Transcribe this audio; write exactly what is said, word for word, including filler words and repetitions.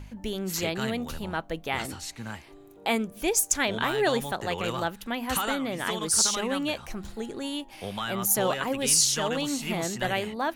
being genuine came up again. And this time, I really felt like I loved my husband, and I was showing it completely. And so I was showing him that I loved